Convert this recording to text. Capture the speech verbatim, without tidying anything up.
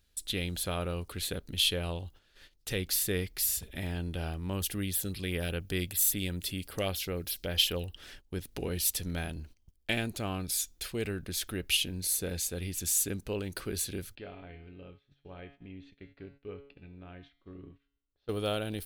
James Otto, Chrisette Michele, Take Six, and uh, most recently at a big C M T Crossroads special with Boyz two Men. Anton's Twitter description says that he's a simple, inquisitive guy who loves his wife, music, a good book, and a nice groove. So without any